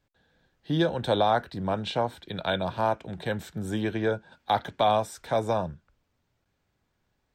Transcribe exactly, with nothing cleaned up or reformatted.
Hier unterlag die Mannschaft in einer hart umkämpften Serie Akbars Kasan.